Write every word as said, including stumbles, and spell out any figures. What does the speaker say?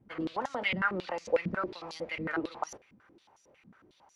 de ninguna manera un reencuentro con mi anterior agrupación.